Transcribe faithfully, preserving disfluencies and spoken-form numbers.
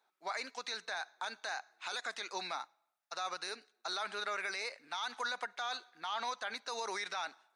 வ இன் குதில்த அந்த ஹலகத்தில் உம்மா, அதாவது அல்லாஹ்வின் தூதர் அவர்களே, நான் கொல்லப்பட்டால் நானோ தனித்த ஓர் உயிர்தான்,